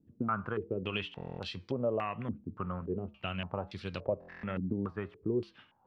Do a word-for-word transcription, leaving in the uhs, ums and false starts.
an treisprezece adolescență și până la, nu știu până unde, nu știu, dar neapărat cifre, dar poate până douăzeci plus,